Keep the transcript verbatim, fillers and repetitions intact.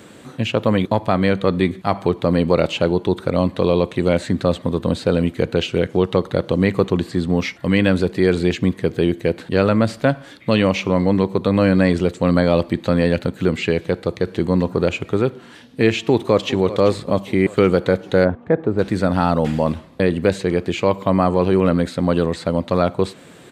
És hát amíg apám élt, addig ápoltam egy barátságot Ótker Antallal, akivel szinte azt mondhatom, hogy szellemi kerttestvérek voltak, tehát a mély katolicizmus, a mély nemzeti érzés mindkettőjüket jellemezte. Nagyon hasonlóan gondolkodtak, nagyon nehéz lett volna megállapítani egyáltalán különbségeket a kettő gondolkodása között. És Tóth Karcsi volt az, aki fölvetette kétezer-tizenháromban egy beszélgetés alkalmával, ha jól emlékszem, Magyarországon találkoztak,